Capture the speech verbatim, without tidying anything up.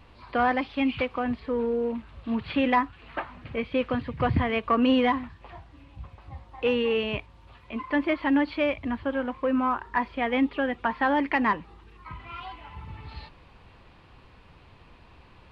toda la gente con su mochila, es decir, con sus cosas de comida. Y entonces esa noche nosotros nos fuimos hacia adentro, despasado al canal.